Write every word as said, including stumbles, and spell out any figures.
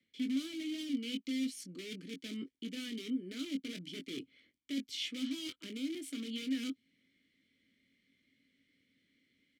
Himalaya natives गोघृतम् इदानीं न उपलभ्यते, तत् श्वः अनेन समयेन